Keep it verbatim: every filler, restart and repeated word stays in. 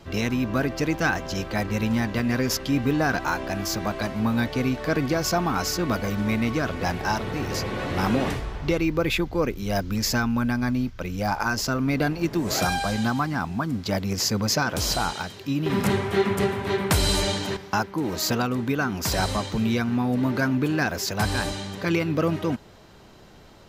Dery bercerita jika dirinya dan Rizky Bilar akan sepakat mengakhiri kerjasama sebagai manajer dan artis. Namun, Dery bersyukur ia bisa menangani pria asal Medan itu sampai namanya menjadi sebesar saat ini. Aku selalu bilang siapapun yang mau megang Bilar silakan, kalian beruntung.